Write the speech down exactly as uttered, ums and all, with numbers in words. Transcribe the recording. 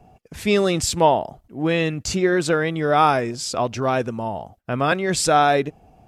feeling small. When tears are in your eyes, I'll dry them all. I'm on your side.